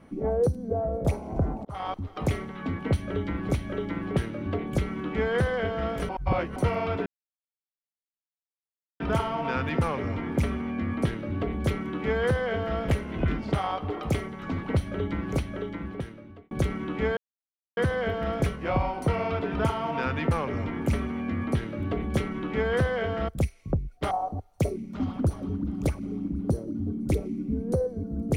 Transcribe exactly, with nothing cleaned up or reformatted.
Yeah, I got it down. Not even. Yeah, it's up. Yeah, y'all got it down. Not even. Yeah.